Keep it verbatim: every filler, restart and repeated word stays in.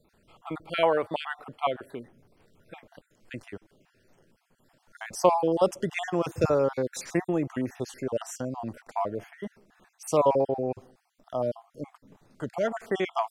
on the power of modern cryptography. Thank you. All right, so let's begin with an extremely brief history lesson on cryptography. So, uh, in cryptography, about